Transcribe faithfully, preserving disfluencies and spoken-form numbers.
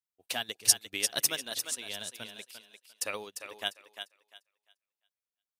وكان لك اسم كبير. اتمنى شخصيا اتمنى انك تعود. كانت